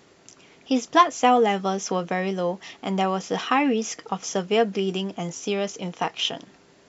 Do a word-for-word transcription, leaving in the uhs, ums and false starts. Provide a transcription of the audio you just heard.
his blood cell levels were very low and there was A high risk of severe bleeding and serious infection